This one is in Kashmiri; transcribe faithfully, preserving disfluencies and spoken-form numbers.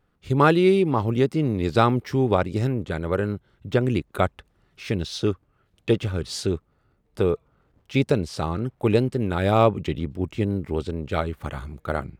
ہمالیٲئی ماحولیٲتی نظام چھُ واریٛاہَن جانورن، جنگلی کٹھ، شنہٕ سٕہہ، ٹیٚچہٕ ہٲرِ سٕہہ تہٕ چیتن سان کُلٮ۪ن تہٕ نایاب جڑی بوٗٹیَن روزن جاے فراہم کران۔